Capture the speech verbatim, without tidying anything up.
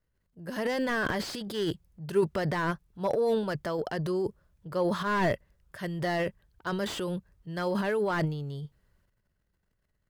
ꯘꯔꯥꯅꯥ ꯑꯁꯤꯒꯤ ꯙ꯭ꯔꯨꯄꯗ ꯃꯑꯣꯡ ꯃꯇꯧ ꯑꯗꯨ ꯒꯧꯍꯥꯔ, ꯈꯟꯗꯔ ꯑꯃꯁꯨꯡ ꯅꯧꯍꯔꯋꯥꯅꯤꯅꯤ꯫